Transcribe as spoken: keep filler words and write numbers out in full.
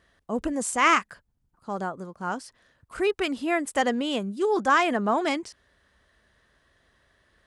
"Open the sack," called out Little Klaus. "Creep in here instead of me, and you will die in a moment."